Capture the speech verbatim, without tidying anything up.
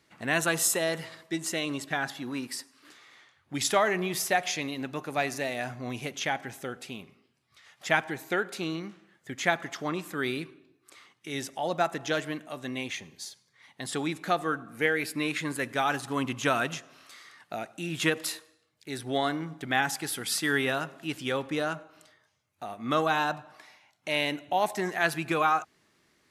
And as I said, been saying these past few weeks, we start a new section in the book of Isaiah when we hit chapter thirteen. Chapter thirteen through chapter twenty-three is all about the judgment of the nations. And so we've covered various nations that God is going to judge. Uh, Egypt is one, Damascus or Syria, Ethiopia, uh, Moab. And often as we go out